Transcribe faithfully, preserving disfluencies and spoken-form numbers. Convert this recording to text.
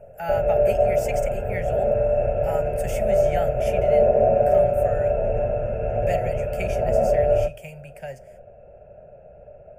uh, about eight years, six to eight years old. Um, so she was young. She didn't come for better education necessarily. She came because